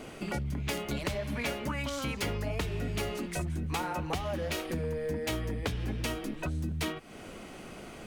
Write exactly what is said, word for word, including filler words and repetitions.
In every wish she makes, my mother hurts.